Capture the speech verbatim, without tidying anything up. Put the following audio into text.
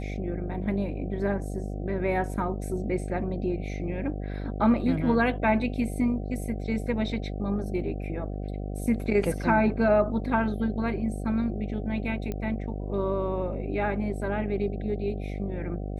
düşünüyorum ben. Hani düzensiz ve veya sağlıksız beslenme diye düşünüyorum. Ama Hı ilk hı. olarak bence kesinlikle stresle başa çıkmamız gerekiyor. Stres, Kesinlikle. kaygı, bu tarz duygular insanın vücuduna gerçekten çok e, yani zarar verebiliyor diye düşünüyorum.